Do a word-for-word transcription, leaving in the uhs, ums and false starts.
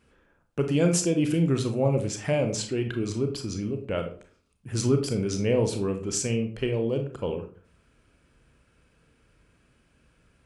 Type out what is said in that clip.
But the unsteady fingers of one of his hands strayed to his lips as he looked at it. His lips and his nails were of the same pale lead color.